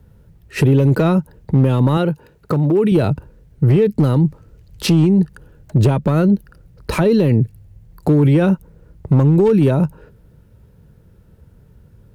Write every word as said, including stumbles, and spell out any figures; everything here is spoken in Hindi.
श्रीलंका, म्यांमार, कंबोडिया, वियतनाम, चीन, जापान, थाईलैंड, कोरिया, मंगोलिया,